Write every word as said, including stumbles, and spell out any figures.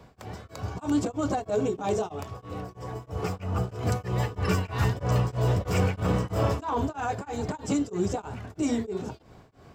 他们全部在等你拍照了。那我们再来看看清楚一下第一名。